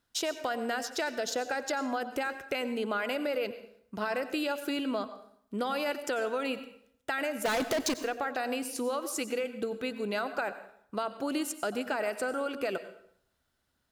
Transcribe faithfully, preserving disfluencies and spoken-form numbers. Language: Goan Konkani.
एकुणशे पन्नासच्या दशकाच्या मध्याक ते निमाणे मेरेन भारतीय फिल्म नॉयर चळवळींत ताणें जायत्या चित्रपटांनी सुअव सिगरेट धुंवपी गुन्यांवकार वा पुलीस अधिकाऱ्याचो रोल केलो.